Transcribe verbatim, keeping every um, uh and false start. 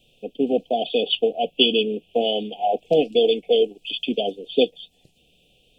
approval process for updating from our current building code, which is two thousand six,